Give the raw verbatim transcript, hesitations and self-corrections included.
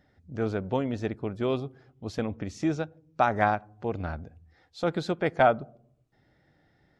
Deus é bom e misericordioso, você não precisa pagar por nada. Só que o seu pecado